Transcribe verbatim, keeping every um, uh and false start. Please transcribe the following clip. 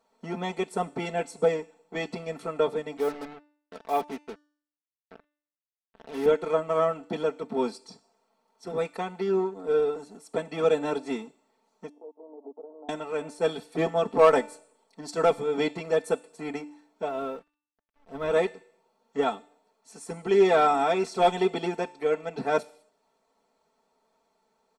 You may get some peanuts by waiting in front of any government officer. You have to run around pillar to post. So why can't you uh, spend your energy and sell few more products instead of waiting that subsidy? Uh, am I right? Yeah. So simply, uh, I strongly believe that government has